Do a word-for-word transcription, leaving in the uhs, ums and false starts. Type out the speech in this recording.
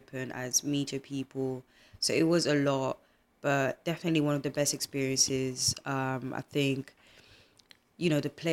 open as media people. So it was a lot, but definitely one of the best experiences. Um, I think, you know, the play